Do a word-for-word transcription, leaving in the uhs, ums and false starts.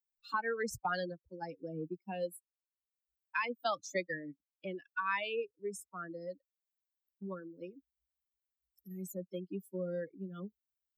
how to respond in a polite way, because I felt triggered and I responded warmly. And I said, thank you for, you know,